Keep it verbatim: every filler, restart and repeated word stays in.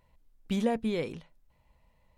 Bilabial